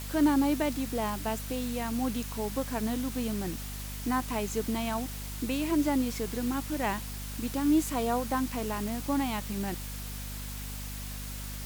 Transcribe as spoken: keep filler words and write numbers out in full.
खोनानाय बादिब्ला वाजपेयीया म'दीखौ बोखारनो लुबैयोमोन, नाथाय जोबनायाव बे हान्जानि सोद्रोमाफोरा बिथांनि सायाव दांथाइ लानो गनायाखैमोन।